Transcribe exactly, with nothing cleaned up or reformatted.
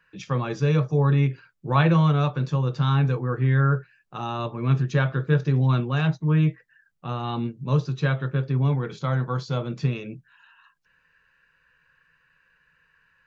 from Isaiah forty right on up until the time that we're here. Uh, we went through chapter fifty-one last week. Um, most of chapter fifty-one, we're going to start in verse seventeen.